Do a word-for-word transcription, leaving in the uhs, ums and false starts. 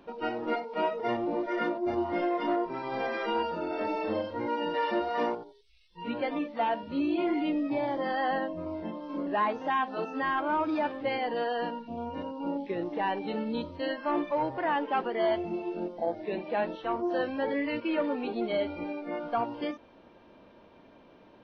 Niet la ville lumière, wij s'avonds naar al die affaires. Kunt gaan genieten van opera en cabaret, of kunt gaan chanten met een leuke jonge midinette. Dat is